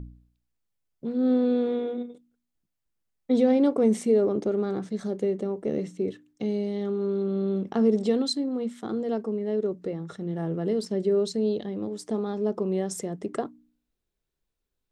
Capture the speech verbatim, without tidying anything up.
Mm, yo ahí no coincido con tu hermana, fíjate, tengo que decir. Em, a ver, yo no soy muy fan de la comida europea en general, ¿vale? O sea, yo soy, a mí me gusta más la comida asiática.